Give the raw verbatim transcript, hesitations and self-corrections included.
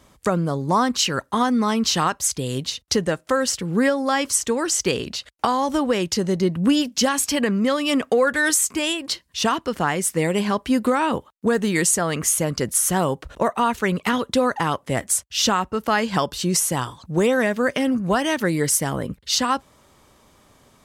From the launch your online shop stage to the first real-life store stage, all the way to the did we just hit a million orders stage, Shopify's there to help you grow. Whether you're selling scented soap or offering outdoor outfits, Shopify helps you sell. Wherever and whatever you're selling, Shop